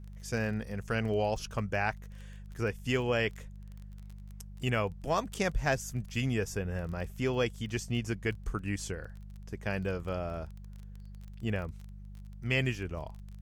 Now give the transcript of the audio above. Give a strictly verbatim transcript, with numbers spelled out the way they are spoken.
Jackson and Fran Walsh come back, because I feel like, you know, Blomkamp has some genius in him. I feel like he just needs a good producer to kind of, uh, you know, manage it all.